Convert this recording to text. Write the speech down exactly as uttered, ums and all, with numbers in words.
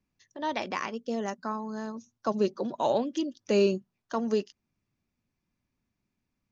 Nó nói đại đại đi kêu là con công việc cũng ổn, kiếm tiền, công việc